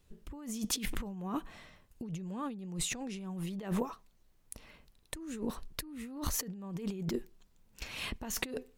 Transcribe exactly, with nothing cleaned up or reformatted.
positive pour moi, ou du moins une émotion que j'ai envie d'avoir. Toujours, toujours se demander les deux. Parce que